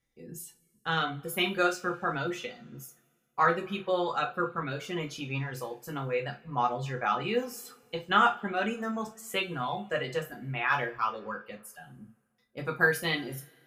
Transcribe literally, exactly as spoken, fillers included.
Um, the same goes for promotions. Are the people up for promotion achieving results in a way that models your values? If not, promoting them will signal that it doesn't matter how the work gets done. If a person is